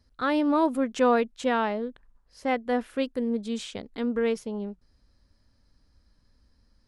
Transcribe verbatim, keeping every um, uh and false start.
"I am overjoyed, child," said the African magician, embracing him.